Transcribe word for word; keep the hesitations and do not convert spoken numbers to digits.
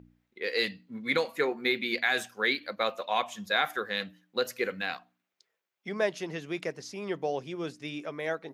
it, we don't feel maybe as great about the options after him. Let's get him now. You mentioned his week at the Senior Bowl. He was the American